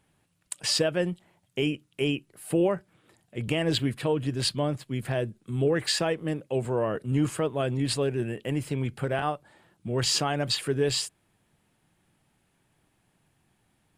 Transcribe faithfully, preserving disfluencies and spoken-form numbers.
seven eight eight four. Again, as we've told you this month, we've had more excitement over our new Frontline newsletter than anything we put out. More signups for this.